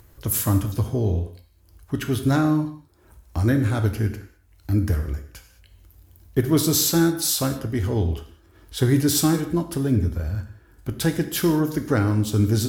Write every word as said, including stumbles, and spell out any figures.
the front of the hall, which was now uninhabited and derelict. It was a sad sight to behold, so he decided not to linger there, but take a tour of the grounds and visit